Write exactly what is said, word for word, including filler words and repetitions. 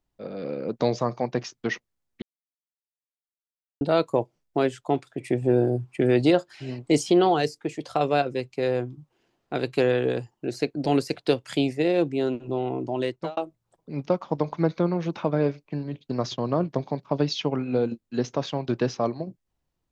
euh, dans un contexte de D'accord. Ouais, je comprends ce que tu veux, tu veux dire. championnat. Et sinon, est-ce que tu travailles avec, euh, avec, euh, le sec- dans le secteur privé ou bien dans, dans l'État? D'accord, donc maintenant je travaille avec une multinationale, donc on travaille sur le- les stations de dessalement.